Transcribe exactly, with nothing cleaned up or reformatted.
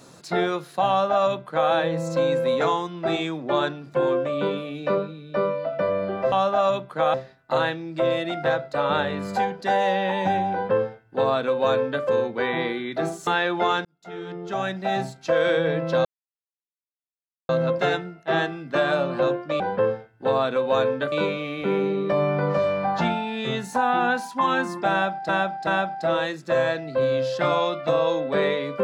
to follow Christ, he's the only one for me. Follow Christ, I'm getting baptized today. What a wonderful way to say I want to join his church. I'll help them and they'll help me. What a wonderful Jesus was baptized and he showed the way.